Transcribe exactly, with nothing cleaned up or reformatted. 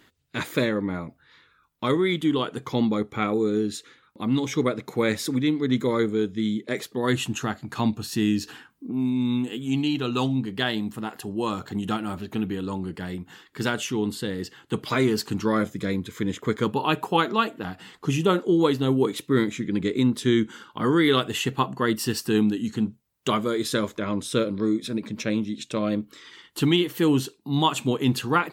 a fair amount. I really do like the combo powers. I'm not sure about the quests. We didn't really go over the exploration track and compasses. Mm, you need a longer game for that to work, and you don't know if it's going to be a longer game. Because as Sean says, the players can drive the game to finish quicker. But I quite like that, because you don't always know what experience you're going to get into. I really like the ship upgrade system, that you can divert yourself down certain routes and it can change each time. To me, it feels much more interactive